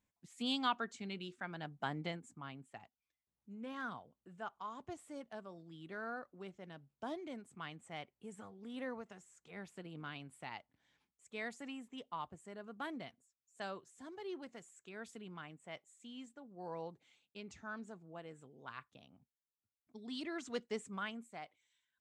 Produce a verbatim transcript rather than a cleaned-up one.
seeing opportunity from an abundance mindset. Now, the opposite of a leader with an abundance mindset is a leader with a scarcity mindset. Scarcity is the opposite of abundance. So somebody with a scarcity mindset sees the world in terms of what is lacking. Leaders with this mindset